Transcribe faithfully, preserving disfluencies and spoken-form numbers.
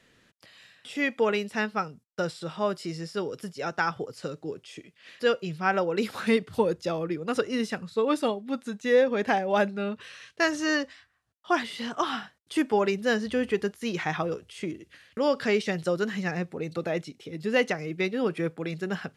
去柏林参访的时候其实是我自己要搭火车过去，这就引发了我另外一波焦虑。我那时候一直想说为什么不直接回台湾呢，但是后来觉得哇，去柏林真的是就会觉得自己还好有趣，如果可以选择我真的很想在柏林多待几天，就再讲一遍，就是我觉得柏林真的很